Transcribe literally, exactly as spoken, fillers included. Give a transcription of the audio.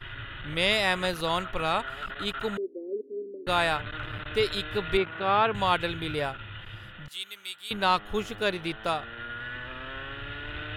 में अमेज़ान परा इक मोबाइल फोन मंगाया ते इक बेकार माडल मिलेआ जिन मिगी नाखुश करी दित्ता।